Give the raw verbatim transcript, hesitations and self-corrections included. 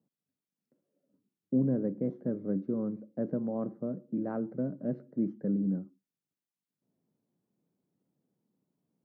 Una d'aquestes regions és amorfa i l'altra és cristal·lina.